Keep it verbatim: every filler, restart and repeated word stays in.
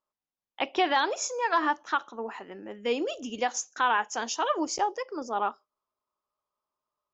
Akka daɣen i s-nniɣ ahat txaqeḍ weḥd-m, daymi i d-gliɣ s tqarɛet-a n ccrab, usiɣ-d ad kem-ẓreɣ.